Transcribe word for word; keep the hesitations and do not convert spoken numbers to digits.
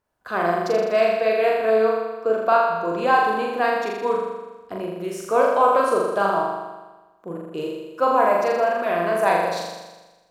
खाणांचे वेगवेगळे प्रयोग करपाक बरी आधुनीक रांदची कूड आनी विसकळ ओटो सोदतां हांव, पूण एक्क भाड्याचें घर मेळना जाय तशें.